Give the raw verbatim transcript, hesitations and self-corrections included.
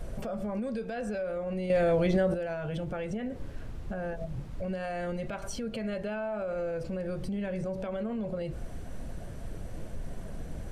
Enfin, nous, de base, on est originaire de la région parisienne. Euh, on, a, on est parti au Canada euh, parce qu'on avait obtenu la résidence permanente, donc on est